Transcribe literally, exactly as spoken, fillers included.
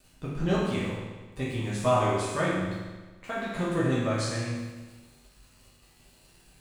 But Pinocchio, thinking his father was frightened, tried to comfort him by saying,